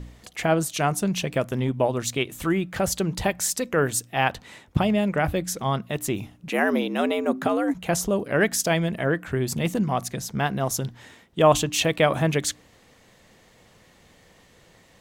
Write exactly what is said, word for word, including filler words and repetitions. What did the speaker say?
Travis Johnson, check out the new Baldur's Gate three custom text stickers at Pieman Graphics on Etsy. Jeremy, No Name No Color, Keslo, Eric Steinman, Eric Cruz, Nathan Motzkus, Matt Nelson. Y'all should check out Hendrix